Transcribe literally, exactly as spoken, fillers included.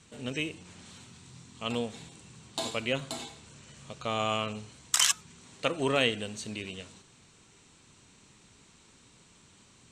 nanti anu apa dia akan terurai dan sendirinya.